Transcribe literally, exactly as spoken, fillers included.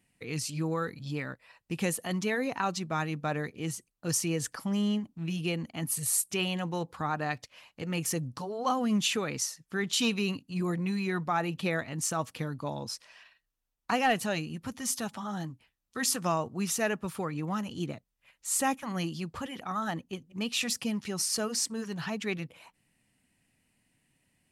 is your year, because Undaria Algae Body Butter is Osea's clean, vegan, and sustainable product. It makes a glowing choice for achieving your New Year body care and self-care goals. I got to tell you, you put this stuff on. First of all, we've said it before, you want to eat it. Secondly, you put it on, it makes your skin feel so smooth and hydrated.